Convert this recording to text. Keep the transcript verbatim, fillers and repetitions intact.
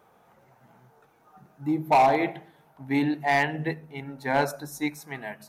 The fight will end in just six minutes.